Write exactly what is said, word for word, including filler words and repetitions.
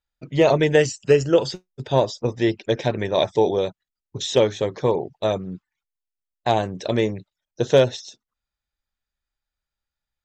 Yeah, I mean, there's there's lots of parts of the academy that I thought were were so so cool. Um, and I mean, the first